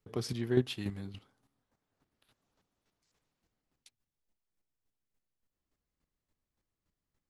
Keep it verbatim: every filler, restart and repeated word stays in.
É pra se divertir mesmo.